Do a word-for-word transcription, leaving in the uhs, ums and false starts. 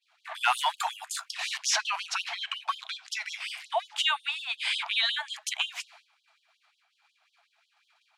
La rencontre. sept heures vingt-cinq minutes au bar de Télé. Oh que oui! Et là, notre invité.